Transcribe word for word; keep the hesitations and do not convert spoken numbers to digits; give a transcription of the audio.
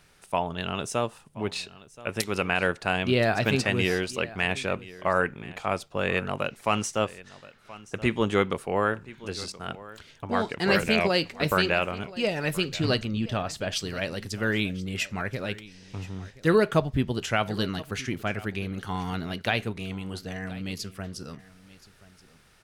fallen in on itself, fallen which on itself. I think was a matter of time. Yeah, it's been I think ten with, years, yeah, like mashup years, art and cosplay and all that fun stuff that people enjoyed before. There's just not a market well, and for I it think, now. Like, I burned think, out on it. Yeah, and I think too, like in Utah especially, right? Like it's a very niche market. Like mm-hmm. there were a couple people that traveled in, like for Street Fighter for Gaming Con, and like Geico Gaming was there, and we made some friends of them.